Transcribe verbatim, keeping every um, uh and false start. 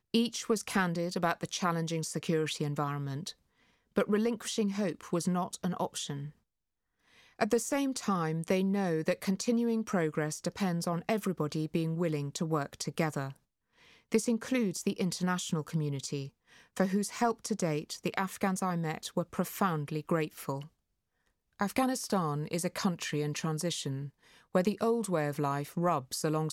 Each was candid about the challenging security environment, but relinquishing hope was not an option. At the same time, they know that continuing progress depends on everybody being willing to work together. This includes the international community, for whose help to date the Afghans I met were profoundly grateful. Afghanistan is a country in transition, where the old way of life rubs alongside